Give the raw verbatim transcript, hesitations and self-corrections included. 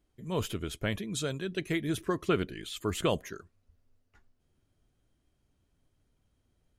most of his paintings and indicate his proclivities for sculpture.